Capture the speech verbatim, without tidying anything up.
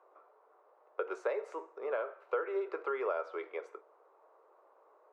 But the Saints, you know, thirty-eight to three last week against the